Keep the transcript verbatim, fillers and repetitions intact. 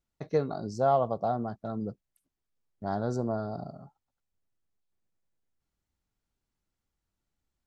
لكن ازاي اعرف اتعامل مع الكلام ده؟ يعني لازم أ...